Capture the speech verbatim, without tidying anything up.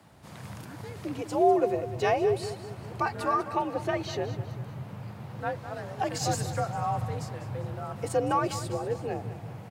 I don't think it's all of it, James. Back to our conversation. No, I don't know. It's just a nice one, isn't it?